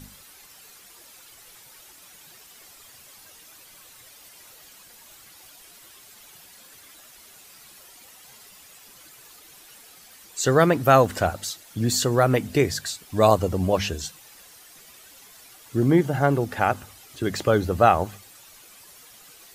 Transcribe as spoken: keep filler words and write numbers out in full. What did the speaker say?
Ceramic valve taps use ceramic discs rather than washers. Remove the handle cap to expose the valve.